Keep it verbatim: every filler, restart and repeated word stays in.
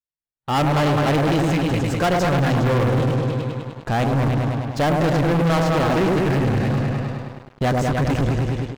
あんまり張り切りすぎて疲れちゃわないように。帰りもちゃんと自分の足で歩いてくれるんだよ。約束できる。